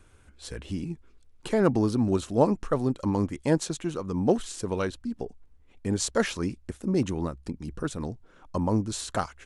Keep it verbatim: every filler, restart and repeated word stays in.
said he, "cannibalism was long prevalent among the ancestors of the most civilized people, and especially, if the Major will not think me personal, among the Scotch.